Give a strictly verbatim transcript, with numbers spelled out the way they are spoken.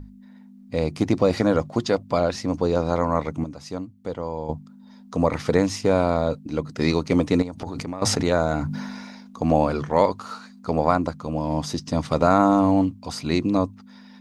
Eh, ¿qué tipo de género escuchas para ver si me podías dar una recomendación? Pero como referencia, lo que te digo que me tiene un poco quemado sería como el rock, como bandas como System of a Down o Slipknot.